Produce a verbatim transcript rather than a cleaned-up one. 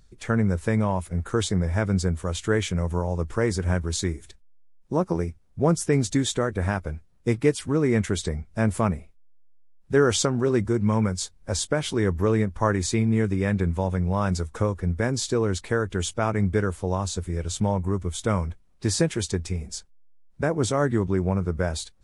turning the thing off and cursing the heavens in frustration over all the praise it had received. Luckily, once things do start to happen, it gets really interesting and funny. There are some really good moments, especially a brilliant party scene near the end involving lines of Coke and Ben Stiller's character spouting bitter philosophy at a small group of stoned, disinterested teens. That was arguably one of the best,